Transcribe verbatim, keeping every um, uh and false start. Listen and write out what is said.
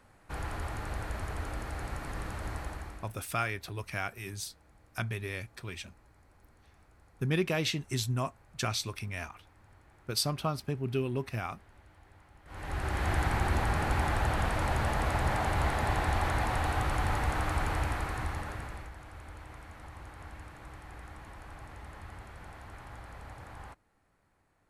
of the failure to look out is a mid-air collision. The mitigation is not just looking out, but sometimes people do a lookout